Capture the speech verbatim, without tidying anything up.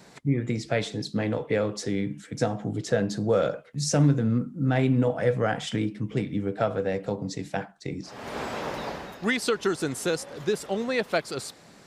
Few of these patients may not be able to, for example, return to work. Some of them may not ever actually completely recover their cognitive faculties. Researchers insist this only affects a